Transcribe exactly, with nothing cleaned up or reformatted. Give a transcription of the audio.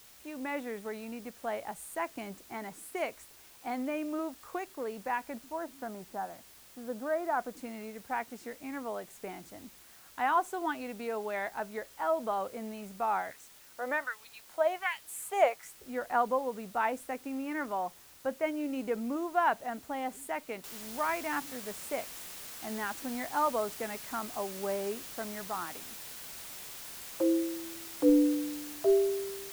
few measures where you need to play a second and a sixth, and they move quickly back and forth from each other. This is a great opportunity to practice your interval expansion. I also want you to be aware of your elbow in these bars. Remember, when you play that sixth, your elbow will be bisecting the interval, but then you need to move up and play a second right after the sixth, and that's when your elbow is going to come away from your body.